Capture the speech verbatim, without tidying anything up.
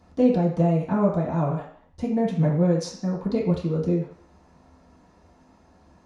Day by day, hour by hour, take note of my words, I will predict what he will do.